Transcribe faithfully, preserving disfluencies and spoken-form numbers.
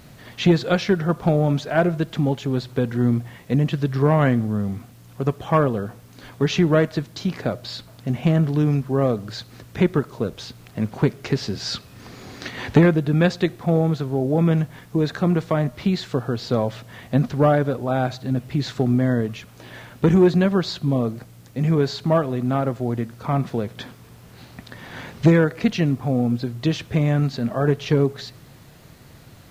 She has ushered her poems out of the tumultuous bedroom and into the drawing room or the parlor, where she writes of teacups and hand-loomed rugs, paper clips, and quick kisses. They are the domestic poems of a woman who has come to find peace for herself and thrive at last in a peaceful marriage, but who is never smug and who has smartly not avoided conflict. They are kitchen poems of dishpans and artichokes